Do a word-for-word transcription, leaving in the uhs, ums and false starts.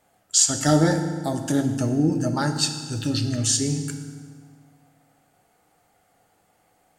S'acaba el trenta-u de maig de dos mil cinc.